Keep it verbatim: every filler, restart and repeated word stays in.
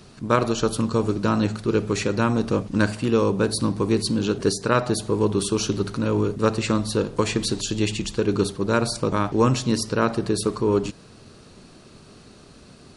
bardzo szacunkowych danych, które posiadamy, to na chwilę obecną powiedzmy, że te straty z powodu suszy dotknęły dwa tysiące osiemset trzydzieści cztery gospodarstwa, a łącznie straty to jest około